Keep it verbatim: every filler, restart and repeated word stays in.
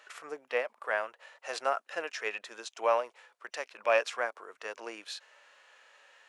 from the damp ground has not penetrated to this dwelling, protected by its wrapper of dead leaves.